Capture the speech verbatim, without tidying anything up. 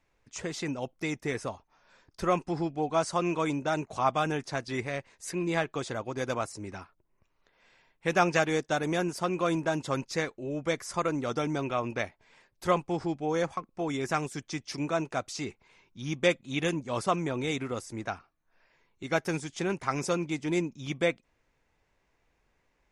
최신 업데이트에서 트럼프 후보가 선거인단 과반을 차지해 승리할 것이라고 내다봤습니다. 해당 자료에 따르면 선거인단 전체 오백삼십팔 명 가운데 트럼프 후보의 확보 예상 수치 중간값이 이백칠십육 명에 이르렀습니다. 이 같은 수치는 당선 기준인 이백